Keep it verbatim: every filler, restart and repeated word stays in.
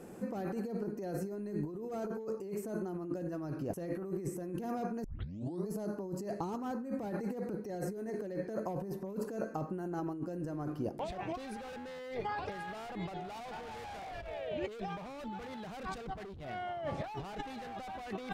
Party के प्रत्याशियों ने गुरुवार को एक साथ नामांकन जमा किया। सैकड़ों की संख्या में अपने के साथ पहुंचे आम आदमी पार्टी के प्रत्याशियों ने कलेक्टर ऑफिस पहुंचकर अपना नामांकन जमा किया। छत्तीसगढ़ में इस बार बदलाव को लेकर एक बहुत बड़ी लहर चल पड़ी है। भारतीय जनता पार्टी